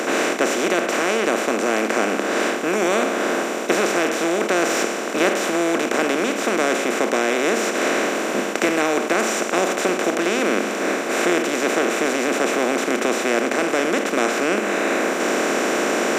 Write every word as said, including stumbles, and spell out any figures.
dass jeder Teil davon sein kann. Nur ist es halt so, dass jetzt, wo die Pandemie zum Beispiel vorbei ist, genau das auch zum Problem für, diese, für diesen Verschwörungsmythos werden kann, weil mitmachen